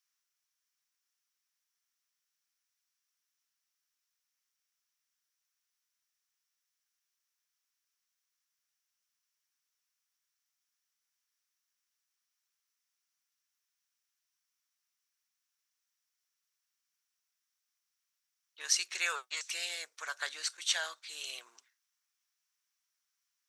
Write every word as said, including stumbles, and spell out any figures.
Yo sí creo, y es que por acá yo he escuchado que